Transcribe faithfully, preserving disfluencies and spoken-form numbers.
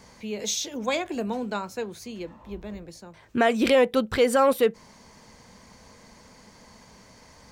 Puis je voyais que le monde dansait aussi. Il a, il a bien aimé ça. Malgré un taux de présence